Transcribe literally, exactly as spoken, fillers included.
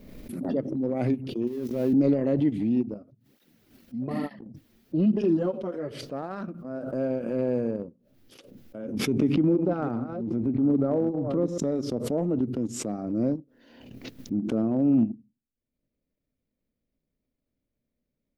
de acumular riqueza e melhorar de vida. Mas um bilhão para gastar, é, é, é, você tem que mudar, você tem que mudar o processo, a forma de pensar, né? Então...